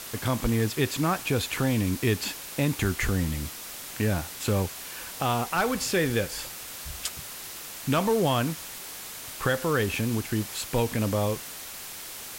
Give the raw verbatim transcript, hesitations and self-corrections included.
the company is, it's not just training, it's enter training. Yeah. So uh, I would say this. Number one, preparation, which we've spoken about